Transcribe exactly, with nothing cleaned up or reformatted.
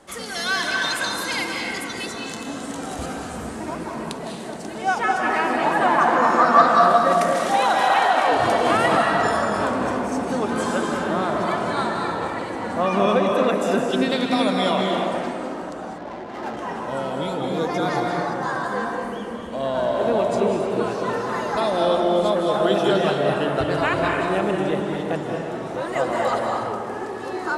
今天那个到了没有？哦，因为我们在这里。哦。那我知道。那我那我回去要打给打给他。你要不直接看。